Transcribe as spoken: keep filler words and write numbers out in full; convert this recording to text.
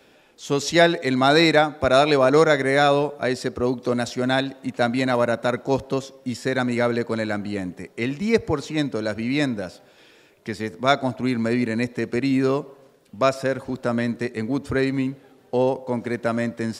social en madera para darle valor agregado a ese producto nacional y también abaratar costos y ser amigable con el ambiente. El diez por ciento de las viviendas que se va a construir Medivir en este periodo va a ser justamente en wood framing o concretamente en